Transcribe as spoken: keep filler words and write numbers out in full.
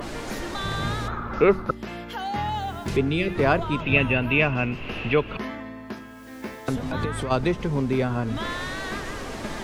ਪਿੰਨੀਆਂ ਤਿਆਰ ਕੀਤੀਆਂ ਜਾਂਦੀਆਂ ਹਨ ਜੋ ਅਤੇ ਸਵਾਦਿਸ਼ਟ ਹੁੰਦੀਆਂ ਹਨ।